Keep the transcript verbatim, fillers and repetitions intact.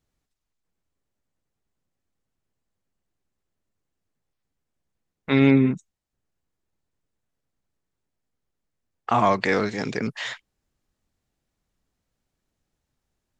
Mm, ah, ok, ok, entiendo.